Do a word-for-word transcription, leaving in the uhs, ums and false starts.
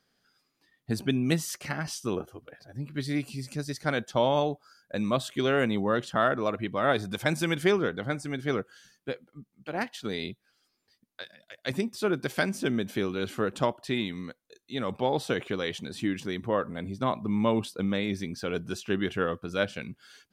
has been miscast a little bit. I think because he's kind of tall and muscular and he works hard. A lot of people are, oh, he's a defensive midfielder, defensive midfielder. But but actually, I, I think sort of defensive midfielders for a top team, you know, ball circulation is hugely important. And he's not the most amazing sort of distributor of possession.